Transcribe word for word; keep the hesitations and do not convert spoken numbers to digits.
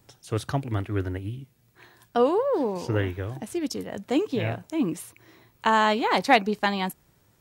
So it's complementary with an E. Oh. So there you go. I see what you did. Thank you. Yeah. Thanks. Uh, yeah, I tried to be funny on